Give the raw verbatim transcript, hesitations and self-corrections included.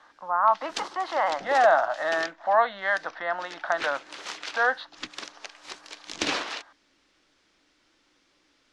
Wow, big decision. Yeah, and for a year, the family kind of searched